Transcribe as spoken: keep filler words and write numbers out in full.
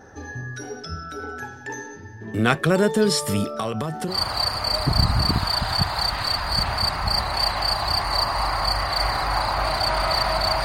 Nakladatelství Albatros.